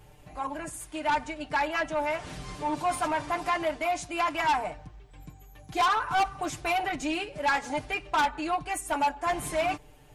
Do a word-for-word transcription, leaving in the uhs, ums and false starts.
कांग्रेस की राज्य इकाइयां जो है उनको समर्थन का निर्देश दिया गया है। क्या अब पुष्पेंद्र जी राजनीतिक पार्टियों के समर्थन से